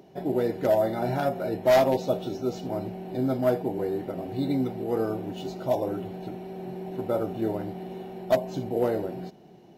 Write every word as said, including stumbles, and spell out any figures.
microwave going, I have a bottle such as this one in the microwave, and I'm heating the water, which is colored to, for better viewing, up to boiling.